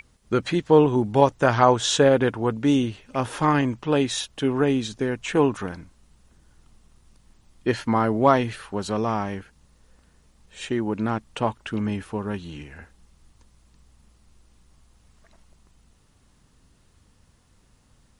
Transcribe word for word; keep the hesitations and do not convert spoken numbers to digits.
The people who bought the house said it would be a fine place to raise their children. If my wife was alive, she would not talk to me for a year.